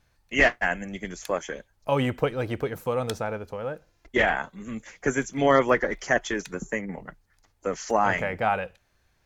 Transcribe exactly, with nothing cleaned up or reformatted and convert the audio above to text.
Yeah, and then you can just flush it. Oh, you put like you put your foot on the side of the toilet? Yeah, because mm-hmm. it's more of like it catches the thing more, the flying. Okay, got it.